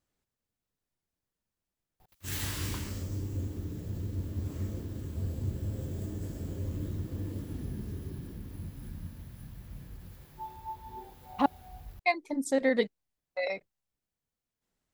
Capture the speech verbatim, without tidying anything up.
I'm considered a